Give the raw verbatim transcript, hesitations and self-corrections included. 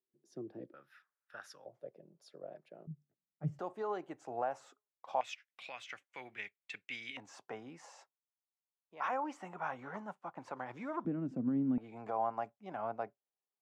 some type of vessel that can survive, John. I still feel like it's less claustrophobic to be in space. Yeah. I always think about it. You're in the fucking submarine. Have you ever been on a submarine? Like you can go on, like you know, like